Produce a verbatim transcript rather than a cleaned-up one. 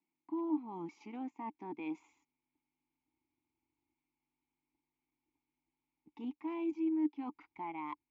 広報城里です。議会事務局から